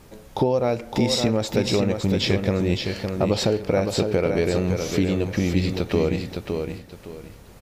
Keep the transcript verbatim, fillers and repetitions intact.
ancora altissima stagione, quindi cercano di abbassare il prezzo per avere un filino più di visitatori.